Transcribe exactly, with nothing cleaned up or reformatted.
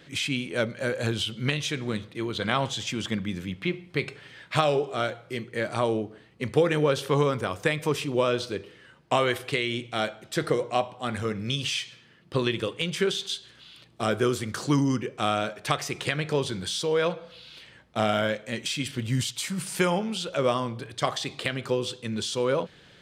She um, has mentioned when it was announced that she was going to be the V P pick, how, uh, im uh, how important it was for her and how thankful she was that R F K uh, took her up on her niche political interests. Uh, those include uh, toxic chemicals in the soil. Uh, she's produced two films around toxic chemicals in the soil.